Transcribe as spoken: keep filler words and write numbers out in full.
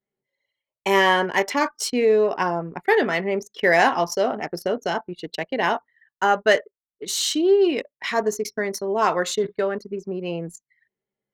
And I talked to, um, a friend of mine, her name's Kira, also, an episode's up, you should check it out. Uh, but she had this experience a lot where she would go into these meetings